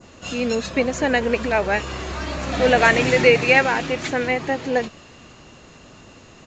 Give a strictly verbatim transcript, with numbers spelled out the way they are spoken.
कि न्यूज़पिन सा नग निकला हुआ है, वो लगाने के लिए दे दिया है। आते समय तक लग